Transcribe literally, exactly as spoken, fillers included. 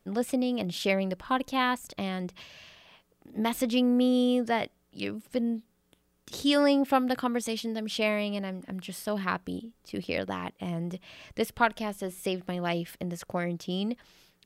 listening and sharing the podcast and messaging me that you've been healing from the conversations I'm sharing, and I'm I'm just so happy to hear that. And this podcast has saved my life in this quarantine.